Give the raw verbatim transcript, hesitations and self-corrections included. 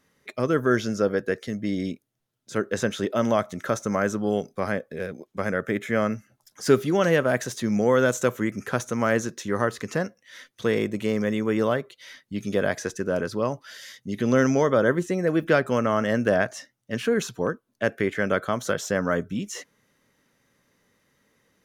other versions of it that can be sort of essentially unlocked and customizable behind uh, behind our Patreon. So if you want to have access to more of that stuff where you can customize it to your heart's content, play the game any way you like, you can get access to that as well. You can learn more about everything that we've got going on and that, and show your support at patreon.com slash samurai beat.